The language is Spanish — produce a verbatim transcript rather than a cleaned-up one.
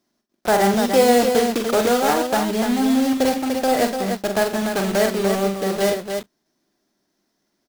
Para mí, que soy psicóloga, también es muy interesante eso, tratar de entenderlo, de ver